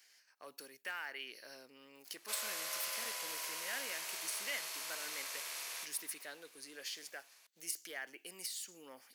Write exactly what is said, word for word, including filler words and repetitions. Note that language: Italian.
autoritari, ehm, che possono identificare come criminali anche dissidenti, banalmente, giustificando così la scelta di spiarli, e nessuno